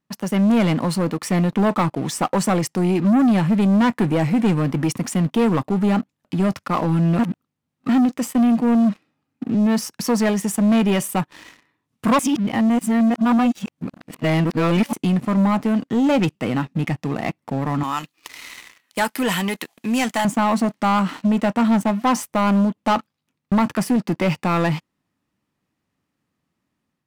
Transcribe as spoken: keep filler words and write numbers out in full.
Vastaiseen mielenosoitukseen nyt lokakuussa osallistui monia hyvin näkyviä hyvinvointibisneksen keulakuvia, jotka on vähän nyt tässä niin kuin myös sosiaalisessa mediassa informaation levittäjänä, mikä tulee koronaan. Ja kyllähän nyt mieltään saa osoittaa mitä tahansa vastaan, mutta matka sylttytehtaalle